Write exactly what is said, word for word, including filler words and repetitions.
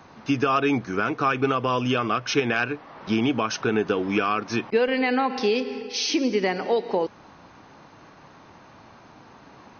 İktidarın güven kaybına bağlayan Akşener, yeni başkanı da uyardı. Görünen o ki şimdiden o kol